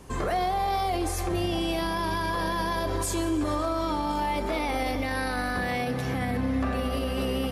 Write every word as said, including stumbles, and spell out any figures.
Raise me up to more than I can be.